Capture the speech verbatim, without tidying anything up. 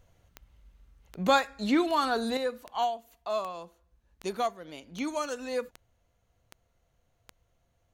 But you want to live off of the government. You want to live